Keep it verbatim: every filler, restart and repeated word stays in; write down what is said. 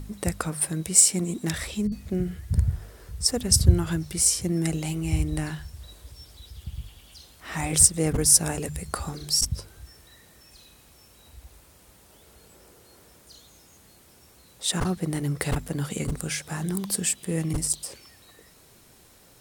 der Kopf ein bisschen nach hinten, so dass du noch ein bisschen mehr Länge in der Halswirbelsäule bekommst. Schau, ob in deinem Körper noch irgendwo Spannung zu spüren ist.